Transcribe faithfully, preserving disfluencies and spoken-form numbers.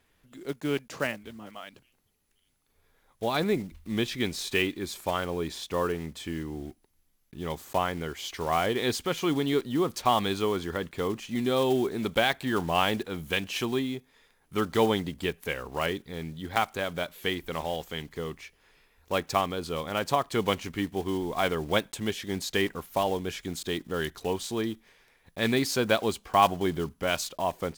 a good trend in my mind. Well, I think Michigan State is finally starting to, you know, find their stride, especially when you you have Tom Izzo as your head coach. You know, in the back of your mind, eventually they're going to get there, right? And you have to have that faith in a Hall of Fame coach like Tom Izzo. And I talked to a bunch of people who either went to Michigan State or follow Michigan State very closely, and they said that was probably their best offense,